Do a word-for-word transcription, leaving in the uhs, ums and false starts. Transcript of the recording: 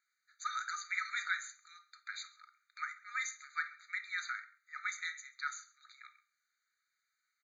So because we always go to passion, like always for many years, right? You always ends in just walking out.